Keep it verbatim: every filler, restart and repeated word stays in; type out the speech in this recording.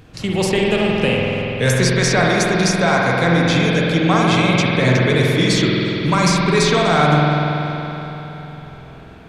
que você ainda não tem. Esta especialista destaca que à medida que mais gente perde o benefício, mais pressionado